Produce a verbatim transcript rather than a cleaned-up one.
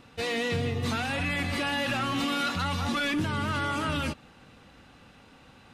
हर करम अपना